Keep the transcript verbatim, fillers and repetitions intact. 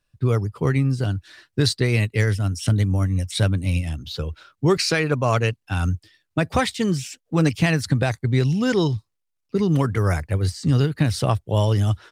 do our recordings on this day, and it airs on Sunday morning at seven a.m. So we're excited about it. Um, my questions when the candidates come back could be a little, little more direct. I was, you know, they're kind of softball, you know,